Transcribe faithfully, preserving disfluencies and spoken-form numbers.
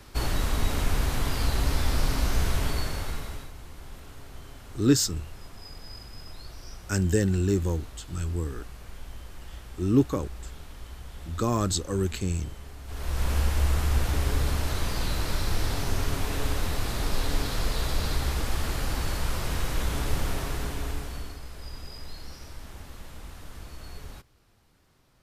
Listen and then live out my word. Look out, God's hurricane.